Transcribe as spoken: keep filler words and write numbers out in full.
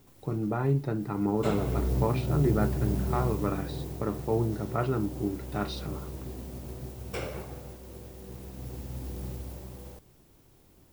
Quan va intentar moure-la per força li va trencar el braç, però fou incapaç d'emportar-se-la.